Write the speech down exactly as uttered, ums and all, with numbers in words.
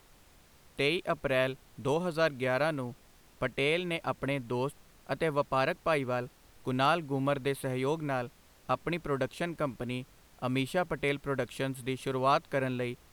ਤੇਈ ਅਪ੍ਰੈਲ ਦੋ ਹਜ਼ਾਰ ਗਿਆਰਾਂ ਨੂੰ, ਪਟੇਲ ਨੇ ਆਪਣੇ ਦੋਸਤ ਅਤੇ ਵਪਾਰਕ ਭਾਈਵਾਲ ਕੁਨਾਲ ਗੂਮਰ ਦੇ ਸਹਿਯੋਗ ਨਾਲ ਆਪਣੀ production company, Amisha Patel productions ਦੀ ਸ਼ੁਰੂਆਤ ਕਰਨ ਲਈ